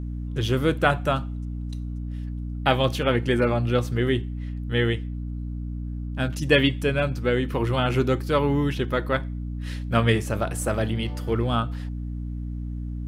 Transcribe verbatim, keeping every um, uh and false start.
Je veux Tintin. Aventure avec les Avengers, mais oui, mais oui. Un petit David Tennant, bah oui, pour jouer à un jeu Doctor Who, je sais pas quoi. Non mais ça va, ça va limite trop loin.